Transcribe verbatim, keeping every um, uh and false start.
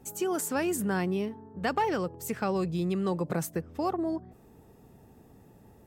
Стила свои знания, добавила к психологии немного простых формул